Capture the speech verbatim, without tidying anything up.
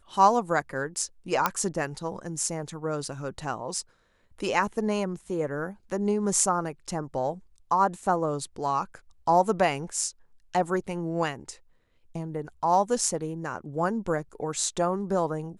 Hall of Records, the Occidental and Santa Rosa hotels, the Athenaeum Theater, the new Masonic Temple, Odd Fellows Block, all the banks, everything went. And in all the city, not one brick or stone building